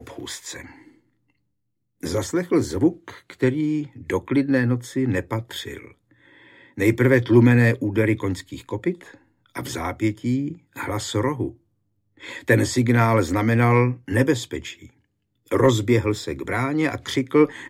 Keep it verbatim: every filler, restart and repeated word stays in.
obchůzce. Zaslechl zvuk, který do klidné noci nepatřil. Nejprve tlumené údery koňských kopyt a v zápětí hlas rohu. Ten signál znamenal nebezpečí. Rozběhl se k bráně a křikl,